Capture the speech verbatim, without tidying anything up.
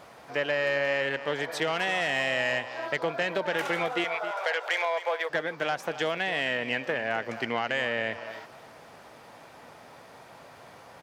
delle posizioni e, e contento per il primo team, per il primo podio della stagione e niente, a continuare